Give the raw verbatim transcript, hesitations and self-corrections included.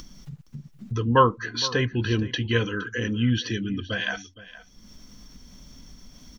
The Merc stapled him together and used him in the bath.